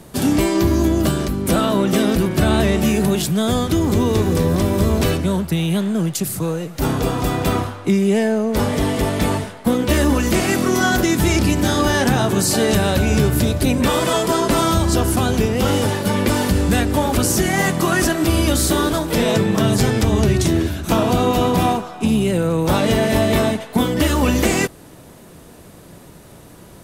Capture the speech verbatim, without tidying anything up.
Tu tá olhando pra ele rosnando, oh, e ontem a noite foi. E eu, quando eu olhei pro lado e vi que não era você, aí eu fiquei mal, mal, mal, mal. Só falei, não é com você, é coisa minha, eu só não quero mais a noite. Oh, oh, oh. E eu, ai, ai, ai, ai. Quando eu olhei